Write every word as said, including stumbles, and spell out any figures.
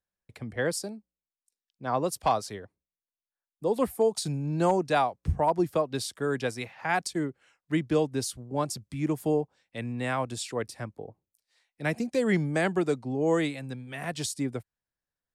A comparison? Now let's pause here. The older folks no doubt probably felt discouraged as they had to rebuild this once beautiful and now destroyed temple. And I think they remember the glory and the majesty of the